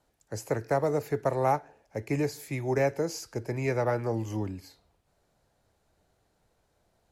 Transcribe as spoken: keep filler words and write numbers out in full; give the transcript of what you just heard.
Es tractava de fer parlar aquelles figuretes que tenia davant els ulls.